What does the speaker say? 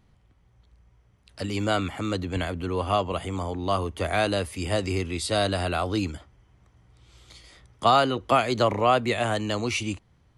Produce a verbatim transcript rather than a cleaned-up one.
الإمام محمد بن عبد الوهاب رحمه الله تعالى في هذه الرسالة العظيمة. قال: القاعدة الرابعة أن مشرك